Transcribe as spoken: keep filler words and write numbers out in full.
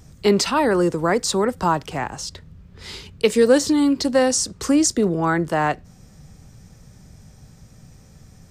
Entirely the right sort of podcast. If you're listening to this, please be warned that